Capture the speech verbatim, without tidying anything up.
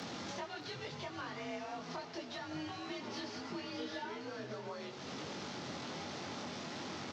Stavo già per chiamare, ho fatto già un mezzo squillo.